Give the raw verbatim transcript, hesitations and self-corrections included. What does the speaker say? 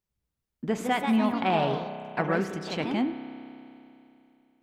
The set meal A, a roasted chicken.